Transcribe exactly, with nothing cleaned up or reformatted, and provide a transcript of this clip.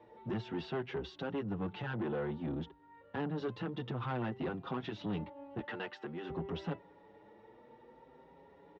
This researcher studied the vocabulary used and has attempted to highlight the unconscious link that connects the musical perception